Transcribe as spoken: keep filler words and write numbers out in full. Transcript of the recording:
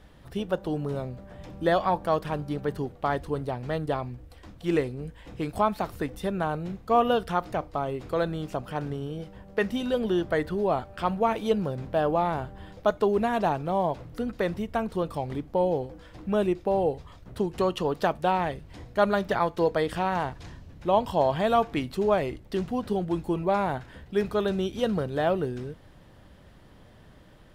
ที่ประตูเมืองแล้วเอาเกาทันยิงไปถูกปลายทวนอย่างแม่นยำกิเหลงเห็นความศักดิ์สิทธิ์เช่นนั้นก็เลิกทัพกลับไปกรณีสำคัญนี้เป็นที่เรื่องลือไปทั่วคำว่าเอี้ยนเหมินแปลว่าประตูหน้าด่านนอกซึ่งเป็นที่ตั้งทวนของลิปโป้เมื่อลิปโป้ถูกโจโฉจับได้กำลังจะเอาตัวไปฆ่าร้องขอให้เล่าปี่ช่วยจึงพูดทวงบุญคุณว่าลืมกรณีเอี้ยนเหมินแล้วหรือ